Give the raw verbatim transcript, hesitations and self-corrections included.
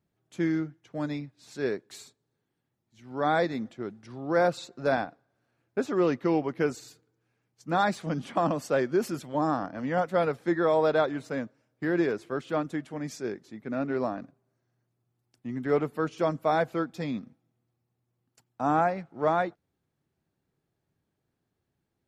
two twenty-six. He's writing to address that. This is really cool because it's nice when John will say, this is why. I mean, you're not trying to figure all that out. You're saying, here it is, First John two twenty-six. You can underline it. You can go to First John five thirteen. I write